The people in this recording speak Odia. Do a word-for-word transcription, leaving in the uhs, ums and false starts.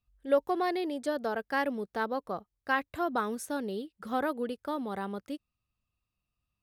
ଲୋକମାନେ ନିଜ ଦରକାର ମୁତାବକ କାଠ ବାଉଁଶ ନେଇ ଘରଗୁଡ଼ିକ ମରାମତି